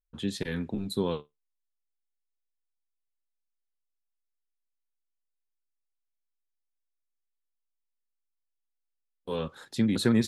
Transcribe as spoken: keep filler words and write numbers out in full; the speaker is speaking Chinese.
之前工作我经历，所以您